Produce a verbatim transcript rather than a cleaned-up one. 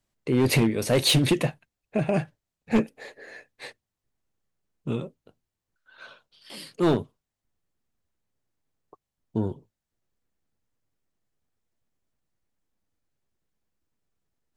ていうテレビを最近見た。うん。うん。うん。